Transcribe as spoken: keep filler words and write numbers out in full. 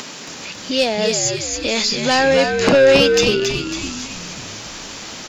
Yes, it's very pretty.